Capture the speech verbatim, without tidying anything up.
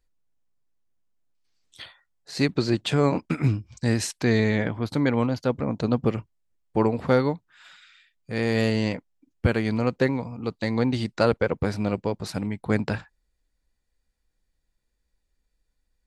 Sí, pues de hecho, este, justo mi hermano estaba preguntando por, por un juego, eh, pero yo no lo tengo, lo tengo en digital, pero pues no lo puedo pasar en mi cuenta.